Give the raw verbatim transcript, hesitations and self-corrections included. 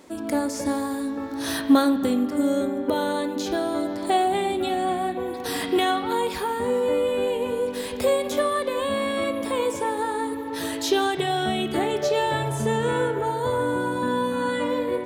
Cao sang mang tình thương ban cho thế nhân. Nào ai hay Thiên Chúa đến thế gian cho đời thấy